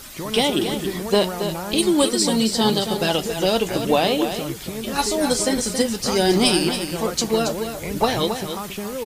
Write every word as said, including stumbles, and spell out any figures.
gay. That, that even with this only turned up about a third of the way, it has all the sensitivity I need for it to work well.